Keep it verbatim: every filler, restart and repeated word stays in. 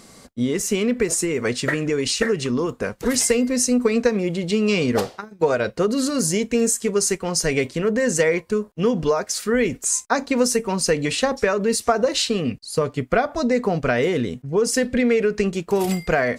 E esse N P C vai te vender o estilo de luta por cento e cinquenta mil de dinheiro. Agora, todos os itens que você consegue aqui no deserto, no Blox Fruits. Aqui você consegue o chapéu do espadachim. Só que para poder comprar ele, você primeiro tem que comprar